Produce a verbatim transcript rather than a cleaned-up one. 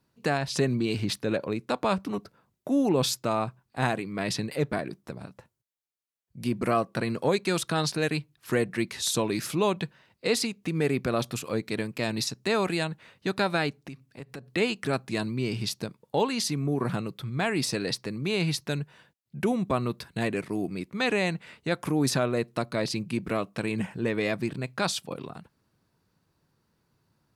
mitä sen miehistölle oli tapahtunut, kuulostaa äärimmäisen epäilyttävältä. Gibraltarin oikeuskansleri Frederick Solly Flood esitti meripelastusoikeudenkäynnissä teorian, joka väitti, että Dei Gratian miehistö olisi murhannut Mary Celesten miehistön, dumpannut näiden ruumiit mereen ja kruisailleet takaisin Gibraltarin leveävirne kasvoillaan.